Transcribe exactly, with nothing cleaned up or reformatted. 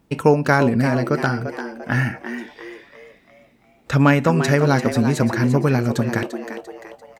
โครงการหรือในอะไรก็ตามอ่าทำไมต้องใช้เวลากับสิ่งที่สำคัญเพราะเวลาเราจำกัด